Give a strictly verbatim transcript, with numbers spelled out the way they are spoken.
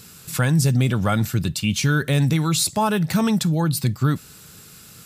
Friends had made a run for the teacher, and they were spotted coming towards the group.